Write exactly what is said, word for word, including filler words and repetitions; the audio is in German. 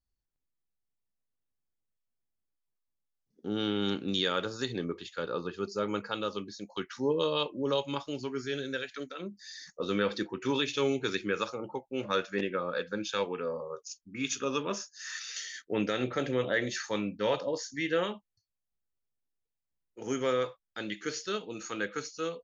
Mm, ja, das ist sicher eine Möglichkeit. Also ich würde sagen, man kann da so ein bisschen Kultururlaub machen, so gesehen in der Richtung dann. Also mehr auf die Kulturrichtung, sich mehr Sachen angucken, halt weniger Adventure oder Beach oder sowas. Und dann könnte man eigentlich von dort aus wieder rüber an die Küste und von der Küste